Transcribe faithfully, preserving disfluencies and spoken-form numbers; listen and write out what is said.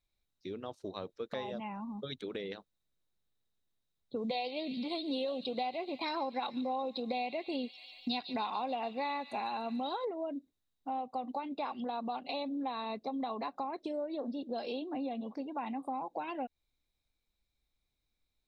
kiểu nó phù hợp với cái Bài nào hả? với cái chủ đề không? Chủ đề rất, rất nhiều, chủ đề đó thì tha hồ rộng rồi, chủ đề đó thì nhạc đỏ là ra cả mớ luôn. Ờ, còn quan trọng là bọn em là trong đầu đã có chưa, ví dụ chị gợi ý mà giờ nhiều khi cái bài nó khó quá rồi.